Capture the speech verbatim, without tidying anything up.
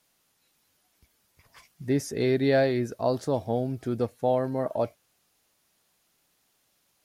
This area is also home to the former Ottawa Hockey Club.